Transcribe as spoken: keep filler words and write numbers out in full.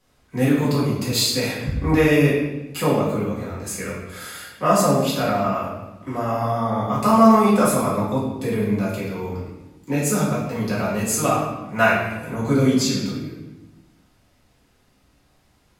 寝ることに徹して、で、今日が来るわけなんですけど、朝起きたら、まあ、頭の痛さは残ってるんだけど、熱測ってみたら熱はない。ろくどいちぶという。